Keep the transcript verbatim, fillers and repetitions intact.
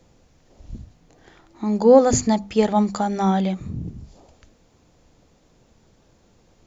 голос на первом канале